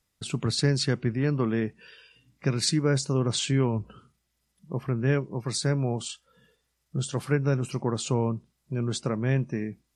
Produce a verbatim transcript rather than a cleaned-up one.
su presencia, pidiéndole que reciba esta adoración. Ofrende, ofrecemos nuestra ofrenda de nuestro corazón, de nuestra mente,